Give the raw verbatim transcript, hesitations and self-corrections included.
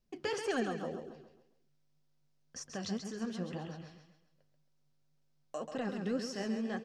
Tersilinovou. Stařec zamžoural. Opravdu jsem na